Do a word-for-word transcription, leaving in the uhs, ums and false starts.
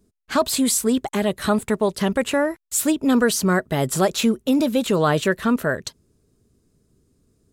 Helps you sleep at a comfortable temperature? Sleep Number Smart Beds let you individualize your comfort.